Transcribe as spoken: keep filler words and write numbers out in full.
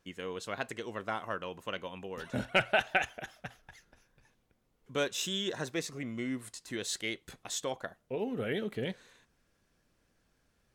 though, so I had to get over that hurdle before I got on board. But she has basically moved to escape a stalker. Oh, right, okay.